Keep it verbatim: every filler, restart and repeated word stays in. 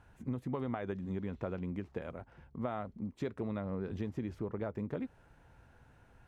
non si muove mai in realtà dall'Inghilterra, va, cerca un'agenzia di surrogati in California,